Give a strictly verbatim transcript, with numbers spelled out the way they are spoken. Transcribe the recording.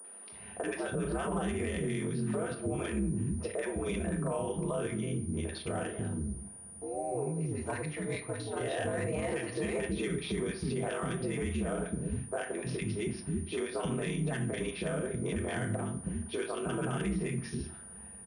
Alexandra Laghi was the first woman to ever win a gold Logie in Australia. Oh, is this like a trivia question? I yeah, know the answer to. And she, she was she had her own T V show back in the sixties. She was on the Jack Benny show in America. She was on number ninety-six.